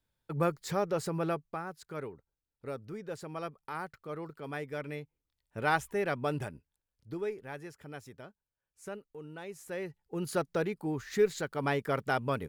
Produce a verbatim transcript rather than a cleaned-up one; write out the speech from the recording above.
लगभग छ दशमलव पाँच करोड र दुई दशमलव आठ करोड कमाइ गर्ने रास्ते र बन्धन दुवै राजेश खन्नासित सन् उन्नाइस सय उनसत्तरीको शीर्ष कमाइकर्ता बन्यो।